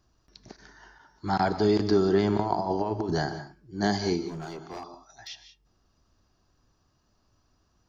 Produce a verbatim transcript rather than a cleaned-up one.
مردای دوره ما آقا بودن، نه حیوونای پاهوش.